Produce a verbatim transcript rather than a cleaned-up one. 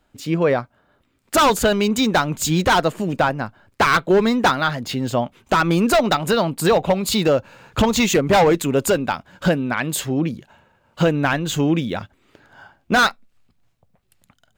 机会啊，造成民进党极大的负担啊。打国民党那很轻松，打民众党这种只有空气的空气选票为主的政党很难处理，很难处理啊。那